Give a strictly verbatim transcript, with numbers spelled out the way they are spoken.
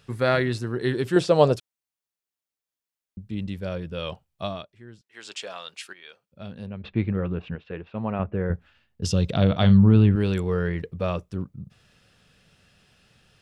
who values the. If you're someone that's being devalued, though, uh, here's here's a challenge for you, uh, and I'm speaking to our listeners today. If someone out there is like, I, I'm really really worried about the